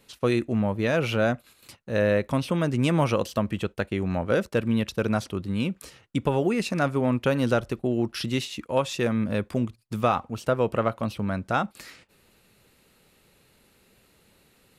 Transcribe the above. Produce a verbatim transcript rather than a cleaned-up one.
w swojej umowie, że konsument nie może odstąpić od takiej umowy w terminie czternastu dni i powołuje się na wyłączenie z artykułu trzydzieści osiem punkt dwa ustawy o prawach konsumenta,